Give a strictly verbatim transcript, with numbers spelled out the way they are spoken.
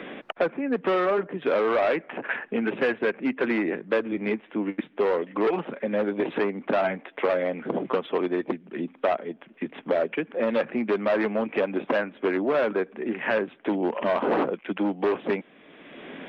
I think the priorities are right in the sense that Italy badly needs to restore growth and at the same time to try and consolidate it, it, it, its budget. And I think that Mario Monti understands very well that he has to uh, to do both things